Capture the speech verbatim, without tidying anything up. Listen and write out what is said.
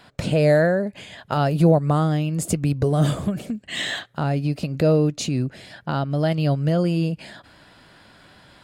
prepare uh, your minds to be blown, uh, you can go to uh, Millennial Millie